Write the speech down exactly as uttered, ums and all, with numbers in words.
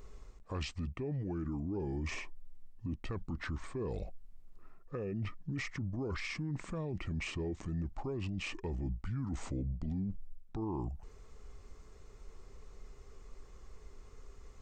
As the dumbwaiter rose, the temperature fell, and Mister Brush soon found himself in the presence of a beautiful blue bird.